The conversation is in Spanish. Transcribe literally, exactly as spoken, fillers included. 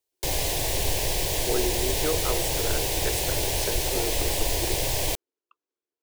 Molinillo Austral está en el centro de Dos Octubre.